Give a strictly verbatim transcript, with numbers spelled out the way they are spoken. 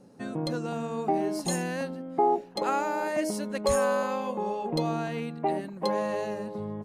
to pillow his head. I said the cow were white and red.